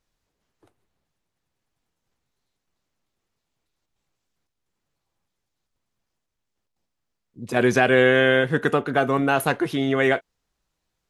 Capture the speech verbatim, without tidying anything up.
ジャルジャル、福徳がどんな作品を描